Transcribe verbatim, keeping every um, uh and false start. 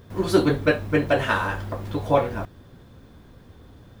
รู้สึกเป็นเป็นปัญหากับทุกคนครับ